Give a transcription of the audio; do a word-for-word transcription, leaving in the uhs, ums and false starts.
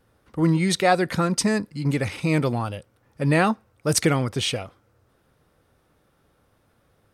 But when you use gathered content, you can get a handle on it. And now, let's get on with the show.